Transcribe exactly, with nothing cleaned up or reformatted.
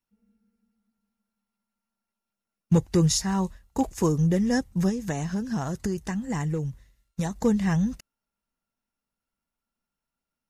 Một tuần sau, Cúc Phượng đến lớp với vẻ hớn hở tươi tắn lạ lùng. Nhỏ Côn hẳn